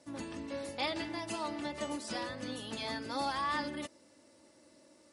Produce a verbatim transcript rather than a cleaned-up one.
Än en gång möter hon sanningen och aldrig